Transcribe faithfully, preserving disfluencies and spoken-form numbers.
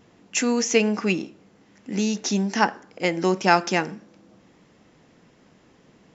Choo Seng Quee Lee Kin Tat and Low Thia Khiang